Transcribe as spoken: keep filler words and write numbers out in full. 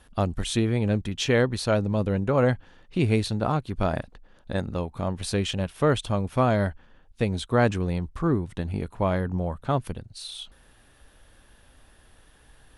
On perceiving an empty chair beside the mother and daughter, he hastened to occupy it, and though conversation at first hung fire, things gradually improved and he acquired more confidence.